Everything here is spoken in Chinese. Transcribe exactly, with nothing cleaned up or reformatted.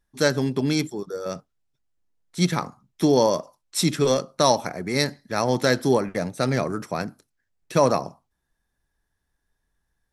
再从东丽府的机场坐汽车到海边，然后再坐两三个小时船跳岛。